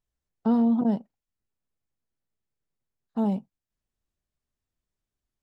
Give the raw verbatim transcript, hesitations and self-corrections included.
ああ、はい。はい。